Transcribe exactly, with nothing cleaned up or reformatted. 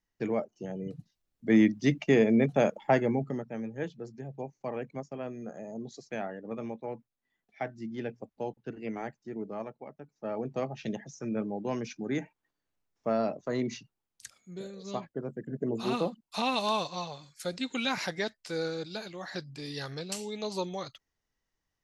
الوقت يعني. بيديك ان انت حاجه ممكن ما تعملهاش، بس دي هتوفر عليك مثلا آه، نص ساعه، يعني بدل ما تقعد حد يجي لك فتقعد ترغي معاه كتير ويضيع لك وقتك، ف... وانت واقف عشان يحس ان الموضوع مش مريح، ف... فيمشي. بالظبط. صح كده فكرتي اه مظبوطه؟ اه اه اه فدي كلها حاجات، آه، لا الواحد يعملها وينظم وقته.